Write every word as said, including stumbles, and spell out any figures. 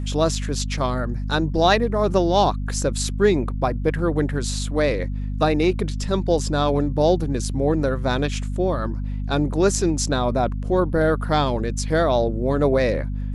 lustrous charm, and blinded are the locks of spring by bitter winter's sway. Thy naked temples now in baldness mourn their vanished form, and glistens now that poor bare crown, its hair all worn away.